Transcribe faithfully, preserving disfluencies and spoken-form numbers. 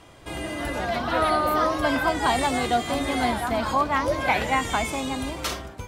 Mình không phải là người đầu tiên nhưng mình sẽ cố gắng chạy ra khỏi xe nhanh nhất.